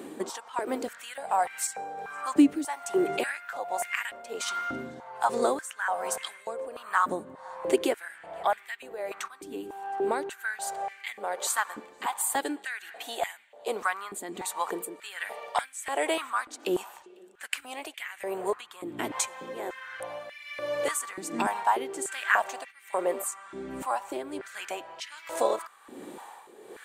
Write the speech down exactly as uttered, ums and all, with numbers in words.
The Department of Theater Arts will be presenting Eric Kobel's adaptation of Lois Lowry's award-winning novel, The Giver, on February twenty-eighth, March first, and March seventh at seven thirty p m in Runyon Center's Wilkinson Theater. On Saturday, March eighth, the community gathering will begin at two p m Visitors are invited to stay after the performance for a family playdate chock full of